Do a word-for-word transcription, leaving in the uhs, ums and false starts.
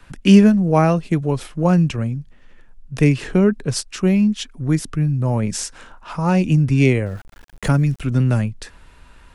Even while he was wondering, they heard a strange whispering noise high in the air, coming through the night.